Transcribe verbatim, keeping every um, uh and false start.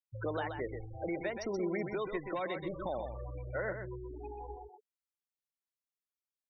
Galactus, and eventually rebuilt his guardian he called Earth.